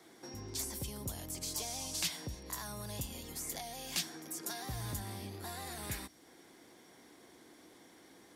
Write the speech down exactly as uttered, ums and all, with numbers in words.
Just a few words exchanged, I wanna hear you say it's mine, mine.